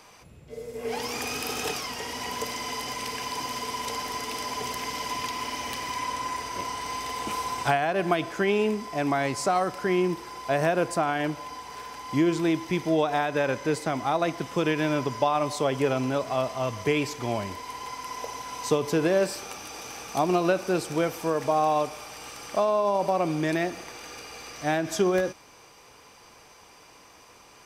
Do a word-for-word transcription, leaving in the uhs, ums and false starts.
I added my cream and my sour cream ahead of time. Usually people will add that at this time. I like to put it in at the bottom so I get a, a, a base going. So to this, I'm gonna let this whip for about, oh, about a minute. And to it,